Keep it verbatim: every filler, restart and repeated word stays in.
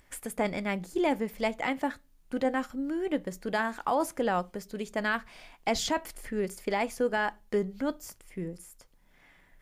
dass dein Energielevel vielleicht einfach, du danach müde bist, du danach ausgelaugt bist, du dich danach erschöpft fühlst, vielleicht sogar benutzt fühlst.